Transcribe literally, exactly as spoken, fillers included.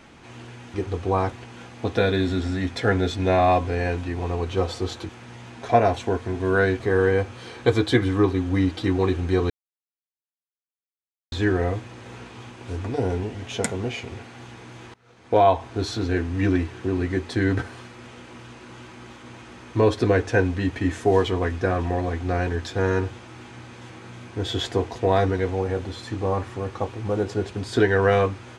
Get the black. What that is is you turn this knob and you want to adjust this to cutoffs working great area. If the tube's really weak, you won't even be able to zero. And then you can check emission. Wow, this is a really, really good tube. Most of my ten B P fours are like down more like nine or ten. This is still climbing. I've only had this tube on for a couple minutes and it's been sitting around